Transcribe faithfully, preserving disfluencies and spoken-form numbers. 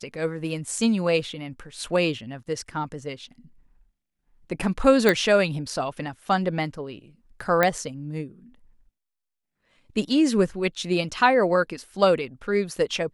over the insinuation and persuasion of this composition, the composer showing himself in a fundamentally caressing mood. The ease with which the entire work is floated proves that Chopin